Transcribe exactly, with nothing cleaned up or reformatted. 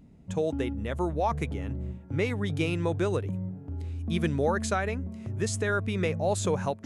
told they'd never walk again, may regain mobility. Even more exciting, this therapy may also help